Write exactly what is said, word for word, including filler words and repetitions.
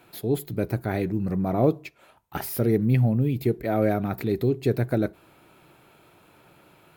ሶስት በተካሄዱ ምርመራዎች አስር የሚሆኑ ኢትዮጵያውያን አትሌቶች የተከለከሉ